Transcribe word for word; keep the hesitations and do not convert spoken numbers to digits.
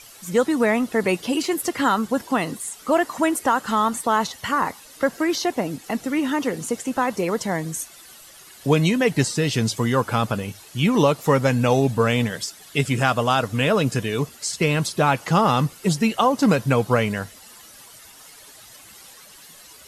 you'll be wearing for vacations to come with Quince. Go to quince.com slash pack for free shipping and three sixty-five day returns. When you make decisions for your company, you look for the no-brainers. If you have a lot of mailing to do, Stamps dot com is the ultimate no-brainer.